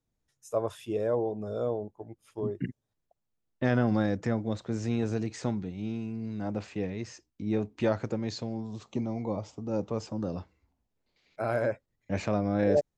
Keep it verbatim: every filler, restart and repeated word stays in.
estava fiel ou não, como que foi? É, não, mas tem algumas coisinhas ali que são bem nada fiéis. E eu, pior que eu também sou um dos que não gosta da atuação dela. Ah, é. Acho ela mais